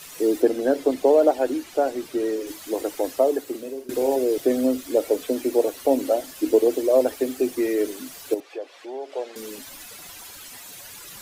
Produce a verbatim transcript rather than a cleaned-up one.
eh, terminar con todas las aristas y que los responsables primero de todo tengan la sanción que corresponda, y por otro lado la gente que, que actuó con